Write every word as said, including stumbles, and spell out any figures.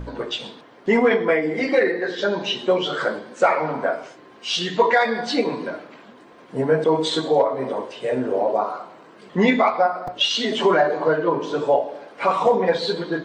不清，因为每一个人的身体都是很脏的，洗不干净的。你们都吃过那种田螺吧？你把它吸出来这块肉之后，它后面是不是